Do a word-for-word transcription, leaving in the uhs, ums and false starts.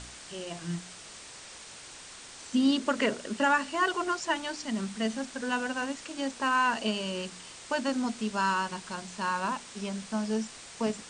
Em, sí, porque trabajé algunos años en empresas, pero la verdad es que ya estaba eh, pues desmotivada, cansada, y entonces pues